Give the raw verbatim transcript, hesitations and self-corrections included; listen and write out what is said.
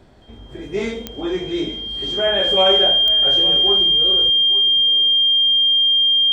في ايديه ورجليه. اشمعنى يا سهيله؟ عشان الفوليوم يقدر